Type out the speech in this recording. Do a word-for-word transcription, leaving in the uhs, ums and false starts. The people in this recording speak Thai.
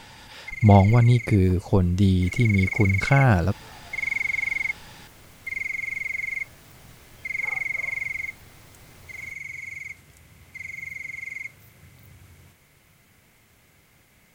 มองว่านี่คือคนดีที่มีคุณค่าแล้ว